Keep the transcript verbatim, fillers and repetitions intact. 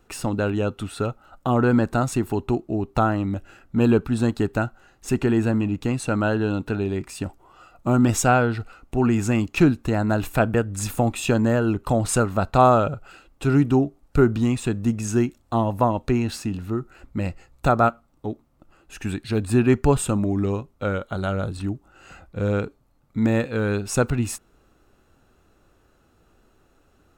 qui sont derrière tout ça en remettant ces photos au Time. Mais le plus inquiétant, c'est que les Américains se mêlent de notre élection. Un message pour les incultes et analphabètes dysfonctionnels conservateurs. Trudeau peut bien se déguiser en vampire s'il veut, mais tabac... Oh, excusez, je ne dirai pas ce mot-là euh, à la radio, euh, mais euh, ça précise...